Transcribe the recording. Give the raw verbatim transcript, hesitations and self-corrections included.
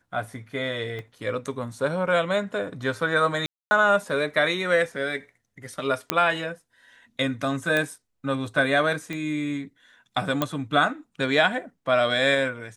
Así que quiero tu consejo realmente. Yo soy de Dominicana, sé del Caribe, sé de que son las playas. Entonces, nos gustaría ver si hacemos un plan de viaje para ver